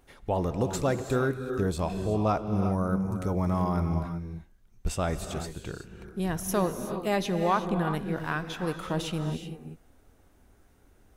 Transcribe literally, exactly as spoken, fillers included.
While it looks like dirt, there's a whole lot more going on besides just the dirt. Yeah, so as you're walking on it, you're actually crushing